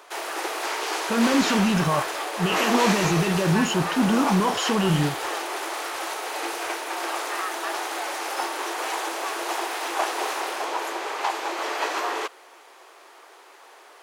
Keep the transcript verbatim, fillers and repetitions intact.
Coleman survivra, mais Hernandez et Delgado sont tous deux morts sur les lieux.